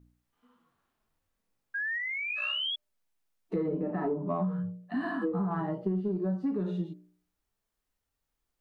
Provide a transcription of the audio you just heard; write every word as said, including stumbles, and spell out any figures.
给你一个大拥抱，哎，这是一个这个是。